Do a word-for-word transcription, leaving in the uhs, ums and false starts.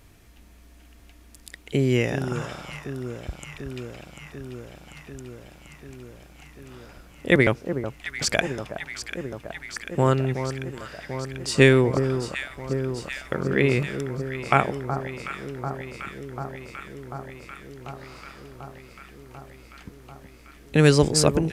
Yeah. Here we go. Here we go. This guy. Here we go. One, one, one, two, two, three. Wow. Anyways, level seven.